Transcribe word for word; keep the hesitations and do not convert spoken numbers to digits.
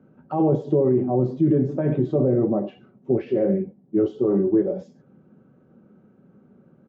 our story, our students. Thank you so very much for sharing your story with us.